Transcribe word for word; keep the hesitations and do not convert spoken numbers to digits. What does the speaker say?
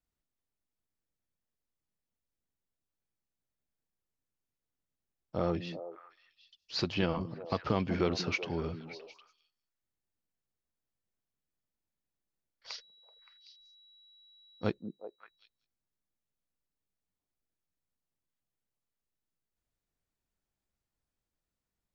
Ah oui, ça devient un, un peu imbuvable, ça, je trouve. Oui,